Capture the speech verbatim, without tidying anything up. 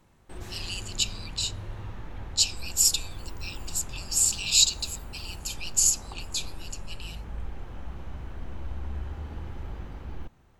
I lead the charge. Chariot storm, the boundless blue slashed into vermilion threads swirling through my dominion.